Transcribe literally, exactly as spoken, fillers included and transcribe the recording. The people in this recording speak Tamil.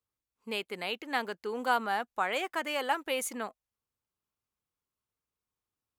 நேத்து நைட்டு நாங்க தூங்காம பழைய கதையெல்லாம் பேசினோம்.